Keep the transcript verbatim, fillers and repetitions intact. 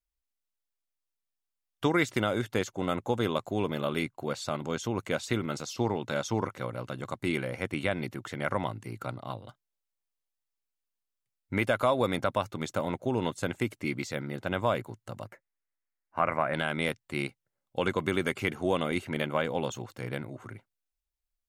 Turistina yhteiskunnan kovilla kulmilla liikkuessaan voi sulkea silmänsä surulta ja surkeudelta, joka piilee heti jännityksen ja romantiikan alla. Mitä kauemmin tapahtumista on kulunut, sen fiktiivisemmiltä ne vaikuttavat. Harva enää miettii, oliko Billy the Kid huono ihminen vai olosuhteiden uhri.